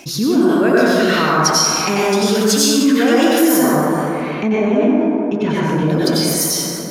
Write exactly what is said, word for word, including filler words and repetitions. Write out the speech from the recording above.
You are working hard, and you achieve great results, and then it doesn't be noticed.